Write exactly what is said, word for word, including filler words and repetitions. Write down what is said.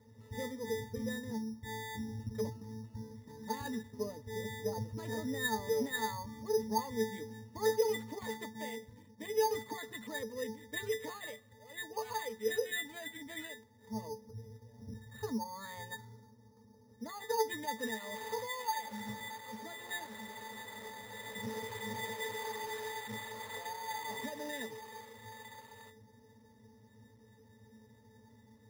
Tell me gonna play down there. Come on. Ah, this fun. Michael, no, no. What is wrong with you? First you almost crushed the fence, then you almost crushed the trampoline, then you caught it. I mean, why? Oh, come on. No, don't do nothing else. Come on. Cut the limb. Cut the limb.